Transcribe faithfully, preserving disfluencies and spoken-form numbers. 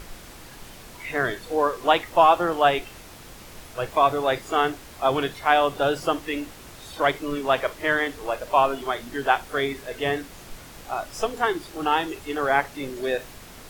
parents, or like father, like like father, like son. Uh, when a child does something strikingly like a parent or like a father, you might hear that phrase again. Uh, sometimes when I'm interacting with